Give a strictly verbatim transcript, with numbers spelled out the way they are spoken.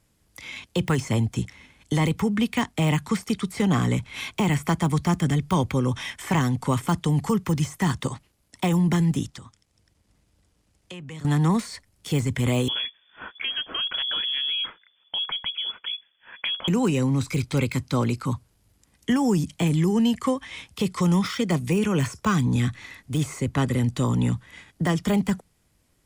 E poi senti, la Repubblica era costituzionale, era stata votata dal popolo. Franco ha fatto un colpo di Stato, è un bandito. E Bernanos chiese Perey: lui è uno scrittore cattolico. Lui è l'unico che conosce davvero la Spagna, disse padre Antonio. Dal trentaquattro